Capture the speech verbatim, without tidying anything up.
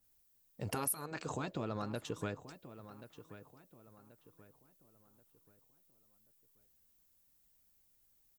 انت اصلا عندك اخوات ولا ما عندكش اخوات؟